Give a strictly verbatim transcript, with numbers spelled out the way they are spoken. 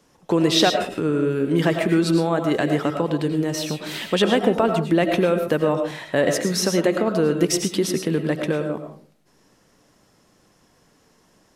qu'on échappe euh, miraculeusement à des, à des rapports de domination. Moi, j'aimerais qu'on parle du Black Love d'abord. Euh, est-ce que vous seriez d'accord de, d'expliquer ce qu'est le Black Love ?